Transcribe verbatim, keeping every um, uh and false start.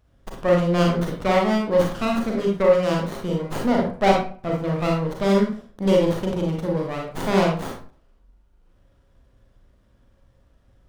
Bernie met with Jagger was constantly throwing out steam and smoke, but as no harm was done, natives continued to live on the site.